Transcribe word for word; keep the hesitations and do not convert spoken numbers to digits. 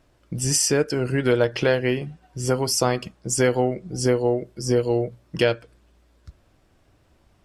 dix-sept rue de la Clairée, zéro cinq, zéro zéro zéro Gap